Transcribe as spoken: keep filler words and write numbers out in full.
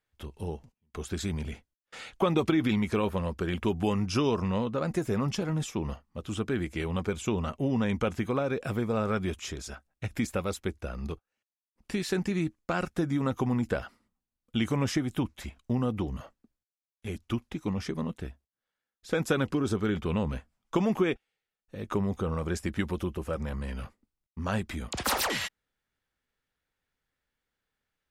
o posti simili. Quando aprivi il microfono per il tuo buongiorno, davanti a te non c'era nessuno, ma tu sapevi che una persona, una in particolare, aveva la radio accesa e ti stava aspettando. Ti sentivi parte di una comunità. Li conoscevi tutti, uno ad uno. E tutti conoscevano te, senza neppure sapere il tuo nome. Comunque, e comunque non avresti più potuto farne a meno. Mai più.